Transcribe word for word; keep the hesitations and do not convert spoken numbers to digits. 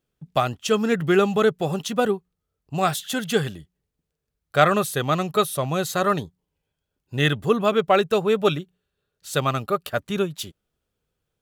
ପାଞ୍ଚ ମିନିଟ୍ ବିଳମ୍ବରେ ପହଞ୍ଚିବାରୁ ମୁଁ ଆଶ୍ଚର୍ଯ୍ୟ ହେଲି, କାରଣ ସେମାନଙ୍କ ସମୟ ସାରଣୀ ନିର୍ଭୁଲ ଭାବେ ପାଳିତ ହୁଏ ବୋଲି ସେମାନଙ୍କ ଖ୍ୟାତି ରହିଛି।